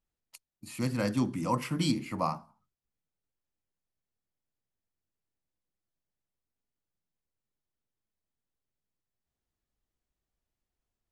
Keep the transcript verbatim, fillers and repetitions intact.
学起来就比较吃力，是吧？